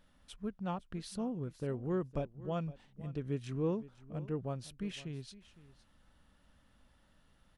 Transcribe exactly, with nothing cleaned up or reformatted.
This would not be so if there were but one individual under one species.